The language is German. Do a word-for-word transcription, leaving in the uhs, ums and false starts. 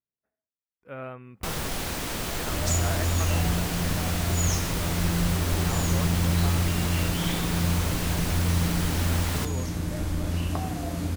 Ähm, genau,